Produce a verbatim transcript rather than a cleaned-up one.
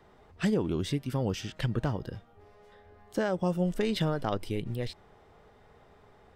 还有有些地方我是看不到的。再来画风非常的岛田，应该是